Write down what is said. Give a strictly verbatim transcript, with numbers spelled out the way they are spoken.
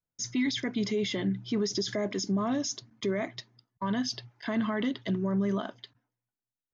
His fierce reputation, he was described as modest, direct, honest, kind-hearted, and warmly loved.